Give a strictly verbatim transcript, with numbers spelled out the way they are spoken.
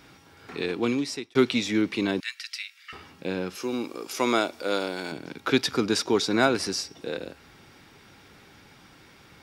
Uh, when we say Turkey's European identity, uh, from, from a uh, critical discourse analysis, uh,